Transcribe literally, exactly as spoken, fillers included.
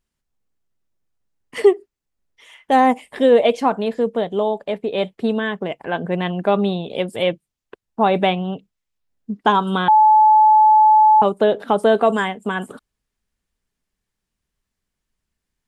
ได้คือเอ็กช็อตนี้คือเปิดโลก เอฟ พี เอส พี่มากเลยหลังคืนนั้นก็มี เอฟ เอฟ Point Blank ตามมาเคาน์เตอร์เคาน์เตอร์ก็มามา